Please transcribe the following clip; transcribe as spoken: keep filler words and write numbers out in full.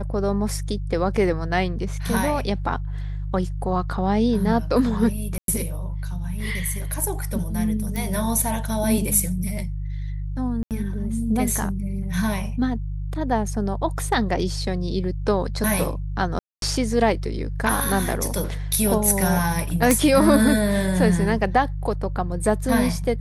子供好きってわけでもないんですけど、やはい。っぱ、甥っ子は可愛いなああ、と思って。可愛いですよ。可愛いですよ。家族とうもなるとね、ん。なおさら可愛いですうん。よね。そういやー、なんです。いいでなんか、すね。はい。まあ、ただ、その奥さんが一緒にいると、ちょっと、はい。あの、しづらいというか、なんああ、ちょっだろう。と気をこう、使いまあ、す。う基本、そうですね。なんん。か抱っことかも雑にはい。して